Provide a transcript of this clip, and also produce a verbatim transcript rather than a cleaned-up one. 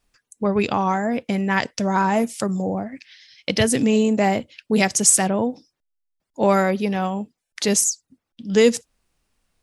where we are and not thrive for more. It doesn't mean that we have to settle or, you know, just live